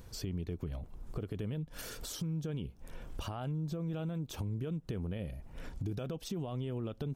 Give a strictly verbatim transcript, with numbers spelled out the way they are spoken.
셈이 되고요. 그렇게 되면 순전히 반정이라는 정변 때문에 느닷없이 왕위에 올랐던